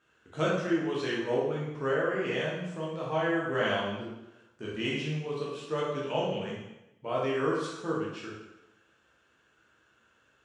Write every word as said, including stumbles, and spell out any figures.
The country was a rolling prairie, and from the higher ground the vision was obstructed only by the earth's curvature.